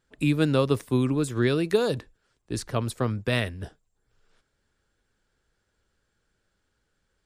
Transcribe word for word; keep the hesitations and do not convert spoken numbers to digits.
even though the food was really good. This comes from Ben.